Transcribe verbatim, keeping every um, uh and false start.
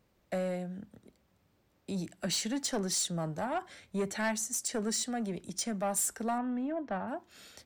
e, aşırı çalışmada yetersiz çalışma gibi içe baskılanmıyor da